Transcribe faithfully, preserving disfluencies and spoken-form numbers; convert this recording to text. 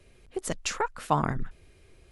It's a truck farm.